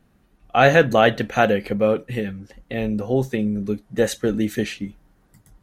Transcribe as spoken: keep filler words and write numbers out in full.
I had lied to Paddock about him, and the whole thing looked desperately fishy.